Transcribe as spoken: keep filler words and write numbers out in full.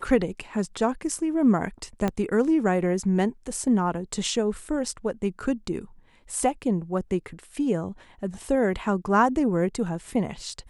critic has jocosely remarked that the early writers meant the sonata to show first what they could do, second what they could feel, and third how glad they were to have finished.